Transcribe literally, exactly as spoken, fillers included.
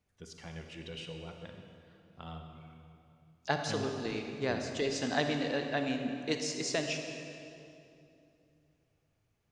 this kind of judicial weapon. Um, and Absolutely. Yes, Jason. I mean, uh, I mean, it's essential.